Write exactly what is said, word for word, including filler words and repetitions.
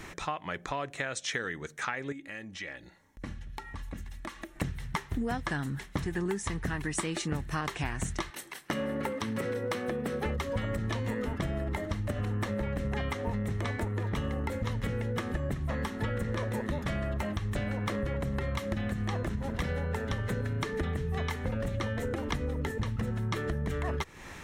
Pop my podcast cherry with Kylie and Jen. Welcome to the Loose and Conversational Podcast.